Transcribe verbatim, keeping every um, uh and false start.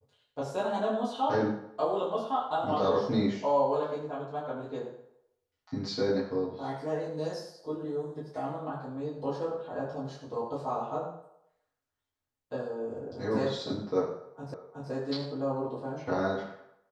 بس انا هنام واصحى، حلو. اول لما اصحى انا ما ما اعرفش. تعرفنيش. اه، ولا كاني اتعاملت معاك قبل كده. انساني خالص. فهتلاقي الناس كل يوم بتتعامل مع كمية بشر حياتها مش متوقفة على حد. أه ايوه هتلاقي بس انت. هتلاقي الدنيا كلها برضه، فاهم. مش عارف.